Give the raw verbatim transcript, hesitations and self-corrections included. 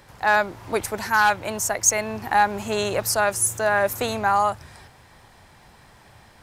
um, which would have insects in. Um, he observes the female